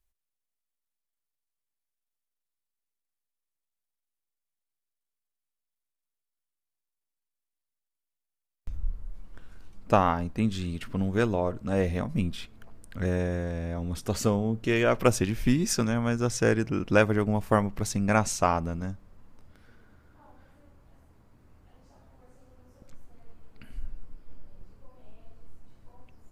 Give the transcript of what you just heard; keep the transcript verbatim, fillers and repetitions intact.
Tá, entendi. Tipo, num velório. É, realmente. É uma situação que é pra ser difícil, né? Mas a série leva de alguma forma pra ser engraçada, né?